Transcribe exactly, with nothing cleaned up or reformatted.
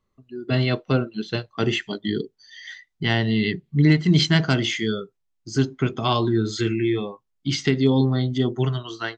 diyor. Ben yaparım diyor. Sen karışma diyor. Yani milletin işine karışıyor. Zırt pırt ağlıyor, zırlıyor. İstediği olmayınca burnumuzdan